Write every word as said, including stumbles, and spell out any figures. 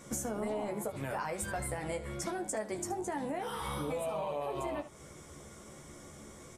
네, 그래서 네. 그 아이스박스 안에 천 원짜리 천장을 해서 편지를